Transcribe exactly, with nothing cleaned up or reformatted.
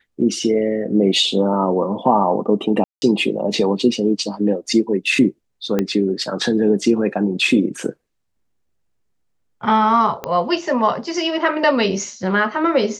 一些美食啊文化我都挺感兴趣的，而且我之前一直还没有机会去，所以就想趁这个机会赶紧去一次。啊，我为什么？就是因为他们的美食嘛，他们美食